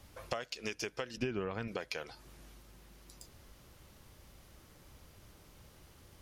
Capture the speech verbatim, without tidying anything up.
Pâques n'était pas l'idée de la reine Bacchale.